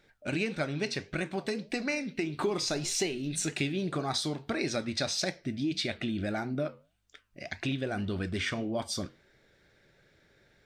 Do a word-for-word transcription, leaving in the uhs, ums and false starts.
Rientrano invece prepotentemente in corsa i Saints, che vincono a sorpresa diciassette dieci a Cleveland, a Cleveland dove Deshaun Watson